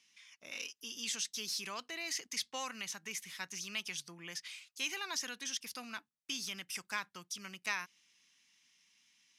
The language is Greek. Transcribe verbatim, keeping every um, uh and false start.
ε, ίσως και οι χειρότερες, τις πόρνες αντίστοιχα, τις γυναίκες δούλες. Και ήθελα να σε ρωτήσω, σκεφτόμουν, πήγαινε πιο κάτω κοινωνικά?